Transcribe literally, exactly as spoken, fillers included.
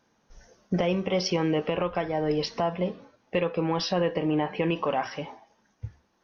Da impresión de perro callado y estable, pero que muestra determinación y coraje.